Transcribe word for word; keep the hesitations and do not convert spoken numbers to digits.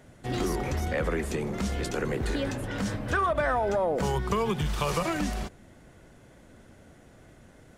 Everything is permitted. Do a barrel roll. Encore du travail.